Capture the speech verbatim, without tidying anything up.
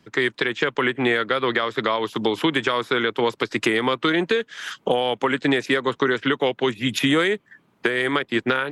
kaip trečia politinė jėga daugiausiai gavusių balsų, didžiausia Lietuvos pasitikėjimą turinti, o politinės jėgos, kurios liko opozicijoje, tai matyt, na,